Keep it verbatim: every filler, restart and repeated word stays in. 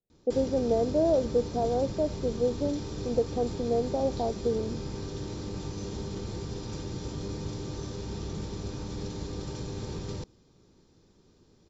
It is a member of the Tarossa division in the Continental Hockey League.